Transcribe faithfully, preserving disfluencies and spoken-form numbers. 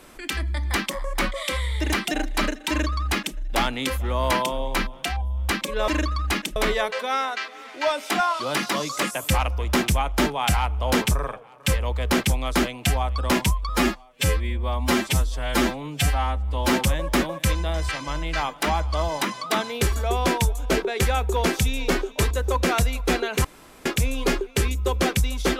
Danny Flow y la bella cat. What's up? Yo soy que te parto y tu gato barato. Quiero que te pongas en cuatro. Baby, vamos a hacer un trato. Vente un fin de semana ir a cuatro. Danny Flow, el bellaco, sí. Hoy te toca dica en el Pito pa' ti.